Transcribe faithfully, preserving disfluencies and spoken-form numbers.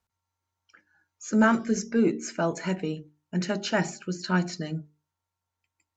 Samantha's boots felt heavy, and her chest was tightening.